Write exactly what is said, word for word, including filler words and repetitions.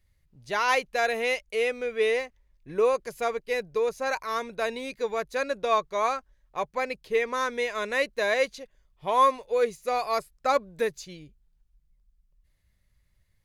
जाहि तरहेँ एमवे लोकसभकेँ दोसर आमदनीक वचन दऽ कऽ अपन खेमामे अनैत अछि, हम ओहिसँ स्तब्ध छी।